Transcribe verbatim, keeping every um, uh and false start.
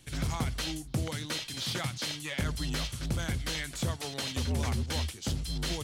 Hot rude boy looking shots in your area. Madman terror on your block, ruckus.